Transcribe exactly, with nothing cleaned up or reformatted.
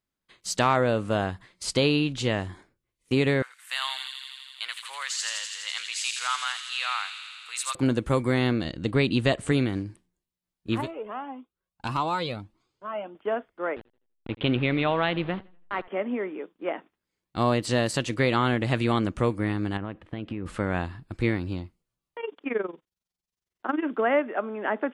Star of uh, stage, uh, theater, film, and of course, uh, the N B C drama E R. Please welcome to the program uh, the great Yvette Freeman. Yvette, hey, hi. Uh, how are you? I am just great. Can you hear me all right, Yvette? I can hear you, yes. Oh, it's uh, such a great honor to have you on the program, and I'd like to thank you for uh, appearing here. Thank you. I'm just glad. I mean, I thought